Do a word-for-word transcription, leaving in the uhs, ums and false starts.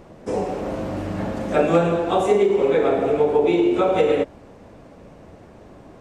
จำนวนออกซิเจนที่ขนไปกับฮีโมโกลบินก็เป็น